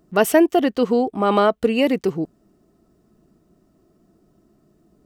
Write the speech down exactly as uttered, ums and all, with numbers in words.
वसन्तऋतुः मम प्रियऋतुः।